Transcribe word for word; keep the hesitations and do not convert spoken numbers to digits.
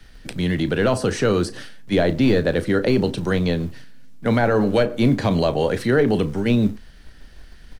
community, but it also shows the idea that if you're able to bring in, no matter what income level, if you're able to bring